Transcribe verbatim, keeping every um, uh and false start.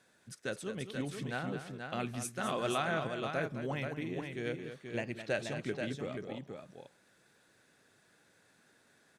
dictature, mais qui, au final, en le visitant, a l'air peut-être moins pire que la réputation que le pays peut avoir.